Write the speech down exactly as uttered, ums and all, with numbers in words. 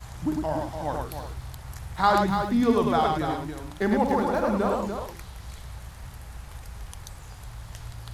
with our heart how you feel about him, and more importantly, let him know.